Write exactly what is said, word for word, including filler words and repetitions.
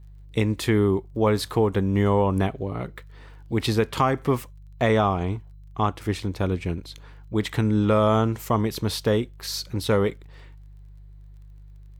into what is called a neural network, which is a type of A I, artificial intelligence, which can learn from its mistakes. And so it